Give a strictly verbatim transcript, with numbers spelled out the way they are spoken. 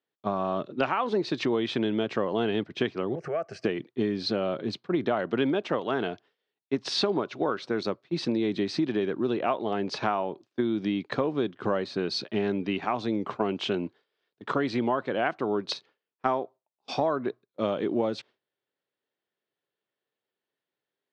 Uh, the housing situation in Metro Atlanta, in particular, well, throughout the state, is uh, is pretty dire. But in Metro Atlanta, it's so much worse. There's a piece in the A J C today that really outlines how, through the COVID crisis and the housing crunch and the crazy market afterwards, how hard uh, it was